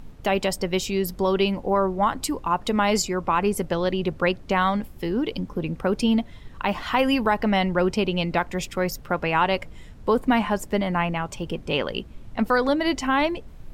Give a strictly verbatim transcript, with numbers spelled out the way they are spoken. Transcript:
digestive issues, bloating, or want to optimize your body's ability to break down food, including protein, I highly recommend rotating in Doctor's Choice Probiotic. Both my husband and I now take it daily. And for a limited time,